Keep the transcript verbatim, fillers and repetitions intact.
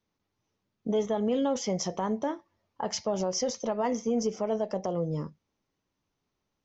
Des del mil nou-cents setanta exposa els seus treballs dins i fora de Catalunya.